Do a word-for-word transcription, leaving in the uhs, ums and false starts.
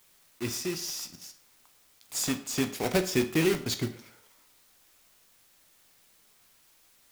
et c'est, c'est, c'est, en fait, c'est terrible parce que